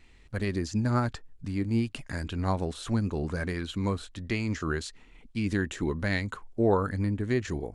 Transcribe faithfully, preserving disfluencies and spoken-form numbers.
but it is not the unique and novel swindle that is most dangerous either to a bank or an individual.